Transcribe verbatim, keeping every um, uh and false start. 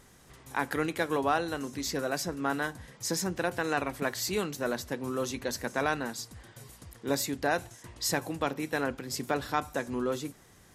A Crònica Global, la notícia de la setmana s'ha centrat en les reflexions de les tecnològiques catalanes. La ciutat s'ha convertit en el principal hub tecnològic